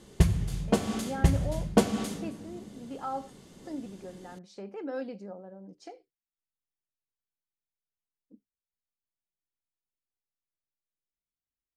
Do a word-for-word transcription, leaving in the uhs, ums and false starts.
E, yani o kesin bir altın gibi görülen bir şey değil mi? Öyle diyorlar onun için.